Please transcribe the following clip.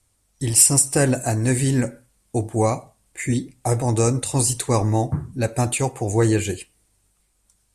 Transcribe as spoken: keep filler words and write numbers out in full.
Il s'installe à Neuville-aux-Bois puis abandonne transitoirement la peinture pour voyager.